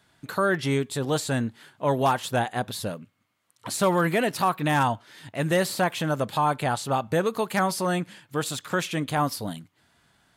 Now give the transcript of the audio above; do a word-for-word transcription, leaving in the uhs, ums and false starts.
encourage you to listen or watch that episode. So we're going to talk now in this section of the podcast about biblical counseling versus Christian counseling.